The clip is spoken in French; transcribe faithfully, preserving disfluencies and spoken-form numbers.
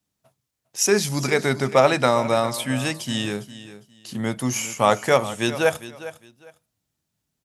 Tu sais, je voudrais te, te parler d'un d'un sujet qui, euh, qui me touche enfin, à cœur, je vais dire.